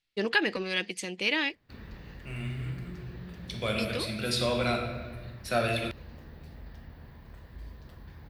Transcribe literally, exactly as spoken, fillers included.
Yo nunca me he comido una pizza entera, ¿eh? Mm, bueno, ¿Y pero tú? siempre sobra, ¿sabes?